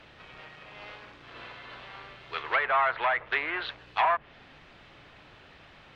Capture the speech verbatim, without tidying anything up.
With radars like these, our